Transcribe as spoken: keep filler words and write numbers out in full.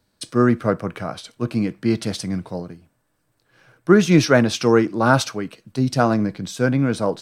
Brewery Pro podcast, looking at beer testing and quality. Brews News ran a story last week detailing the concerning results